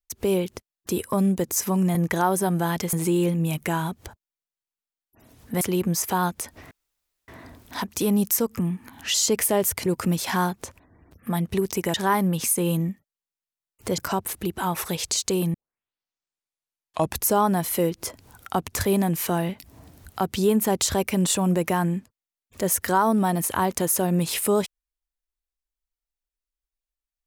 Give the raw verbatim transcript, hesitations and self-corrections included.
Bild die unbezwungenen Grausamwarte Seel mir gab. Wenn's Lebens Fahrt, habt ihr nie zucken, schicksalsklug mich hart, mein blutiger Schrein mich sehen, der Kopf blieb aufrecht stehen. Ob Zorn erfüllt, ob tränenvoll, ob jenseits Schrecken schon begann, das Grauen meines Alters soll mich furchten.